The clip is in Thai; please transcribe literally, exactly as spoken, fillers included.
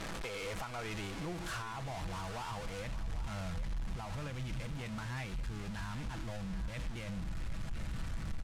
เอ๋ฟังเราดีๆลูกค้าบอกเราว่าเอาเอสเออเราก็เลยไปหยิบเอสเย็นมาให้คือน้ำอัดลมเอสเย็น